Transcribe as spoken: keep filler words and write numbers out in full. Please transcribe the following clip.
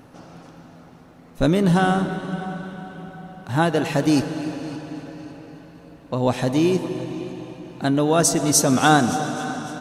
فمنها هذا الحديث، وهو حديث النواس بن سمعان